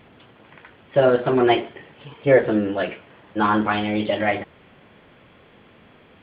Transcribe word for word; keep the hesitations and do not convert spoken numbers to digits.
So someone like, here are some like non-binary gender identity.